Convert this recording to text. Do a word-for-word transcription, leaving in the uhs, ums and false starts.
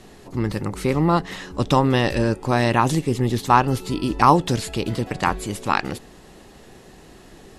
dokumentarnog filma o tome koja je razlika između stvarnosti i autorske interpretacije stvarnosti.